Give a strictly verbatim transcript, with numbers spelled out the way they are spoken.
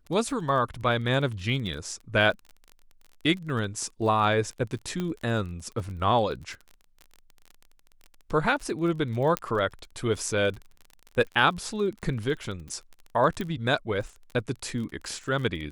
was remarked by a man of genius that ignorance lies at the two ends of knowledge. Perhaps it would have been more correct to have said that absolute convictions are to be met with at the two extremities.